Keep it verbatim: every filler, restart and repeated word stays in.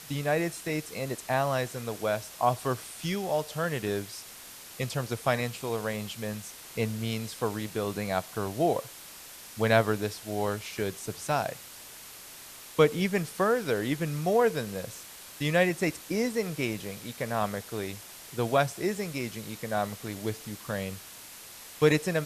the United States and its allies in the West offer few alternatives in terms of financial arrangements and means for rebuilding after war, whenever this war should subside. But even further, even more than this, the United States is engaging economically, the West is engaging economically with Ukraine, but it's in a